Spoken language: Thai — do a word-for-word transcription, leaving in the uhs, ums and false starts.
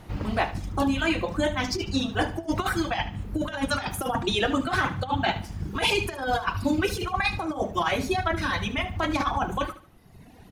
มึงแบบตอนนี้เราอยู่กับเพื่อนนะชื่ออิงแล้วกูก็คือแบบกูกำลังจะแบบสวัสดีแล้วมึงก็หันกล้องแบบไม่ให้เจออ่ะมึงไม่คิดว่าแม่งตลกหรอไอ้เหี้ยปัญหานี้แม่งปัญญาอ่อนโคตร